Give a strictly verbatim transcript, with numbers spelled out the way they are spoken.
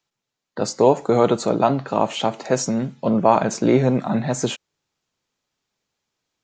Das Dorf gehörte zur Landgrafschaft Hessen und war als Lehen an hessische